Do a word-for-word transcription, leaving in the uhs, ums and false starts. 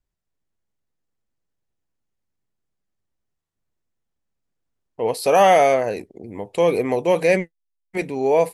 هو الصراحة الموضوع الموضوع جامد، وهو